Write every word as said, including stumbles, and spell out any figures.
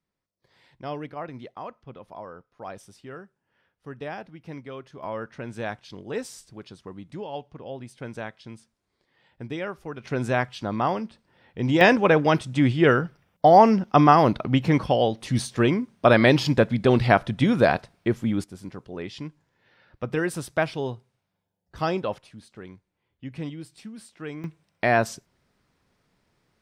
Now, regarding the output of our prices here, for that, we can go to our transaction list, which is where we do output all these transactions. And there, for the transaction amount, in the end, what I want to do here, on amount, we can call toString, but I mentioned that we don't have to do that if we use this interpolation. But there is a special kind of toString. You can use toString as